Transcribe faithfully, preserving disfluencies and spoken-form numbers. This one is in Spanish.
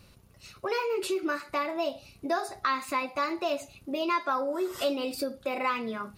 Unas noches más tarde, dos asaltantes ven a Paul en el subterráneo